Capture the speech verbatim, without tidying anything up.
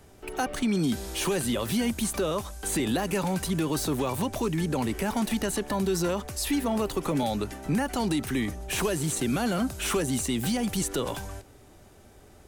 Apprimini, choisir V I P Store, c'est la garantie de recevoir vos produits dans les quarante-huit à soixante-douze heures suivant votre commande. N'attendez plus, choisissez malin, choisissez V I P Store.